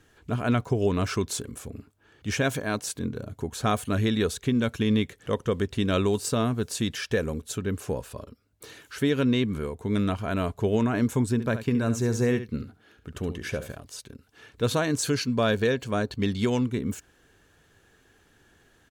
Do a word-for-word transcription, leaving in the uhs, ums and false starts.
nach einer Corona-Schutzimpfung. Die Chefärztin der Cuxhavener Helios Kinderklinik, Doktor Bettina Loza, bezieht Stellung zu dem Vorfall. Schwere Nebenwirkungen nach einer Corona-Impfung sind bei Kindern sehr selten, betont die Chefärztin. Das sei inzwischen bei weltweit Millionen Geimpften